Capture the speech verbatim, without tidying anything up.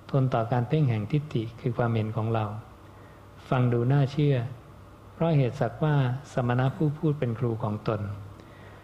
ทนต่อการเพ่งแห่งทิฏฐิคือความเห็นของเราฟังดูน่าเชื่อเพราะเหตุสักว่าสมณะผู้พูดเป็นครูของตน